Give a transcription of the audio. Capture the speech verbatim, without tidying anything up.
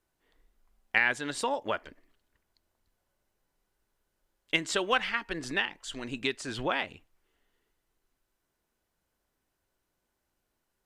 as an assault weapon. And so what happens next when he gets his way?